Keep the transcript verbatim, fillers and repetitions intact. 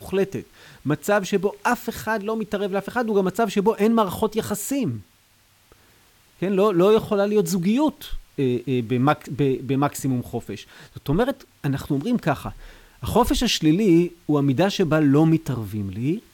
מוחלטת. מצב שבו אף אחד לא מתערב לאף אחד, הוא גם מצב שבו אין מערכות יחסים. כן? לא, לא יכולה להיות זוגיות אה, אה, במק, במקסימום חופש. זאת אומרת, אנחנו אומרים ככה, החופש השלילי הוא המידה שבה לא מתערבים לי,